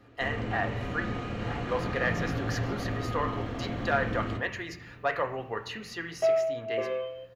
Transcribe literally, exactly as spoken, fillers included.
and ad-free. You also get access to exclusive historical deep dive documentaries like our World War Two series, sixteen days